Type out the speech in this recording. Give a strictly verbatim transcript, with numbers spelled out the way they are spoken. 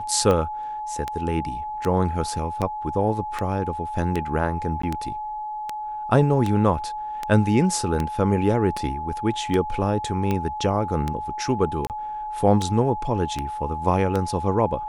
"Sir," said the lady, drawing herself up with all the pride of offended rank and beauty, "I know you not, and the insolent familiarity with which you apply to me the jargon of a troubadour forms no apology for the violence of a robber.